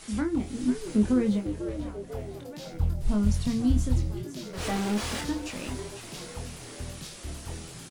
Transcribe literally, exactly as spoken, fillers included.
Vernon, encouraging proposed her niece's visa to the country.